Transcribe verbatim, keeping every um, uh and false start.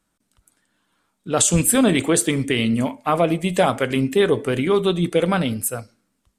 L'assunzione di questo impegno ha validità per l'intero periodo di permanenza.